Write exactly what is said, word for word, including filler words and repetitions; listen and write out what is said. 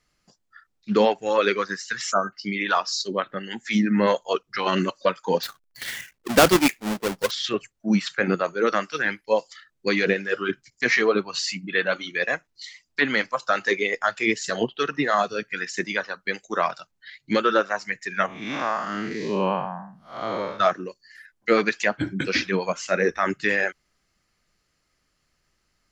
Dopo le cose stressanti mi rilasso guardando un film o giocando a qualcosa. Dato che comunque è un posto su cui spendo davvero tanto tempo, voglio renderlo il più piacevole possibile da vivere. Per me è importante che anche che sia molto ordinato e che l'estetica sia ben curata, in modo da trasmettere darlo, proprio perché appunto ci devo passare tante